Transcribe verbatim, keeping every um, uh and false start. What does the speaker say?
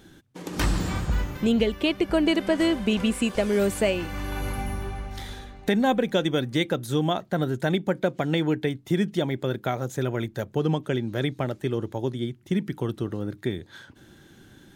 நீங்கள் கேட்டுக்கொண்டிருப்பது பிபிசி தமிழோசை. தென்னாப்பிரிக்க அதிபர் ஜேக்கப் ஜூமா தனது தனிப்பட்ட பண்ணை வீட்டை திருத்தி அமைப்பதற்காக செலவழித்த பொதுமக்களின் வரி பணத்தில் ஒரு பகுதியை திருப்பி கொடுத்து விடுவதற்கு